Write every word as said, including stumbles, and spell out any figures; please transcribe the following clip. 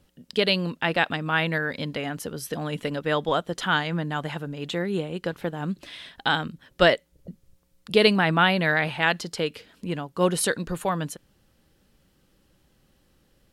getting, I got my minor in dance. It was the only thing available at the time. And now they have a major. Yay, good for them. Um, but getting my minor, I had to take, you know, go to certain performances.